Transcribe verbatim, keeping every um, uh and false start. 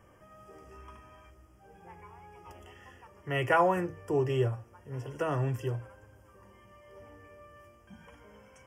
Me cago en tu tía. Y me salta un anuncio.